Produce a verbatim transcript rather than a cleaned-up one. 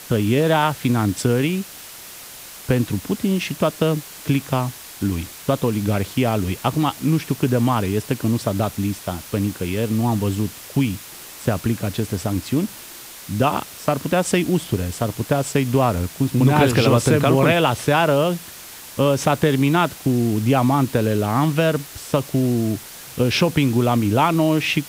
tăierea finanțării pentru Putin și toată clica lui, toată oligarhia lui. Acum, nu știu cât de mare este, că nu s-a dat lista pe nicăieri, nu am văzut cui se aplică aceste sancțiuni, dar s-ar putea să-i usture, s-ar putea să-i doară. Cum spunea Josep Borrell aseară, s-a terminat cu diamantele la Anvers, cu shopping-ul la Milano și